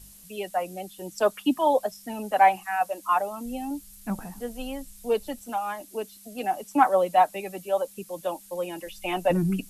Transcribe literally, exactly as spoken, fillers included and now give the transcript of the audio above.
B, as I mentioned. So people assume that I have an autoimmune okay. disease, which it's not, which, you know, it's not really that big of a deal that people don't fully understand, but mm-hmm. pe-